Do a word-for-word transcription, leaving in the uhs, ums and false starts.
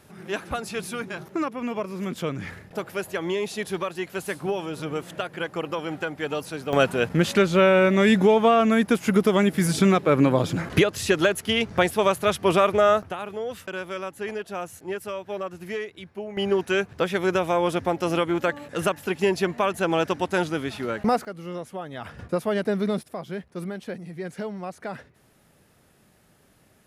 Jak pan się czuje? No na pewno bardzo zmęczony. To kwestia mięśni, czy bardziej kwestia głowy, żeby w tak rekordowym tempie dotrzeć do mety? Myślę, że no i głowa, no i też przygotowanie fizyczne na pewno ważne. Piotr Siedlecki, Państwowa Straż Pożarna, Tarnów. Rewelacyjny czas, nieco ponad dwie i pół minuty. To się wydawało, że pan to zrobił tak za pstryknięciem palcem, ale to potężny wysiłek. Maska dużo zasłania. Zasłania ten wygląd twarzy, to zmęczenie, więc hełm, maska.